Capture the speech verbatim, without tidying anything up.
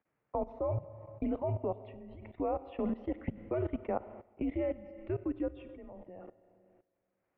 Enfin, il remporte une victoire sur le circuit Paul Ricard et réalise deux podiums supplémentaires.